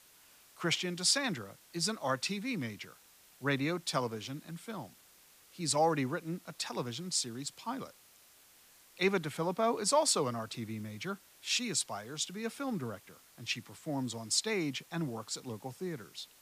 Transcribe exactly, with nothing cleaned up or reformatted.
Christian DeSandra is an R T V major, radio, television, and film. He's already written a television series pilot. Ava DeFilippo is also an R T V major. She aspires to be a film director, and she performs on stage and works at local theaters.